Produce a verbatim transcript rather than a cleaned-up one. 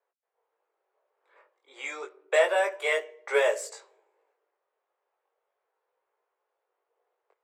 You'd better get dressed.